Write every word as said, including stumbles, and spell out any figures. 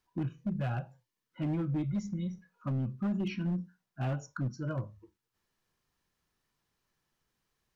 We'll see that, and you'll be dismissed from your position as counselor.